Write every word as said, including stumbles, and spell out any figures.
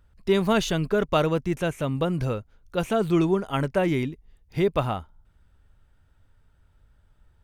तेव्हा शंकर पार्वतीचा संबंध कसा जुळवून आणता येईल हे पहा.